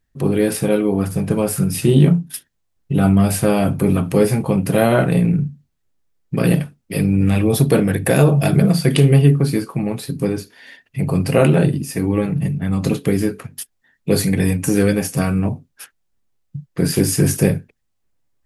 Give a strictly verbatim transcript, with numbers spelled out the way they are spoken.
Podría ser algo bastante más sencillo. La masa, pues la puedes encontrar en, vaya, en algún supermercado. Al menos aquí en México sí es común, si puedes encontrarla y seguro en, en, en otros países, pues los ingredientes deben estar, ¿no? Pues es este.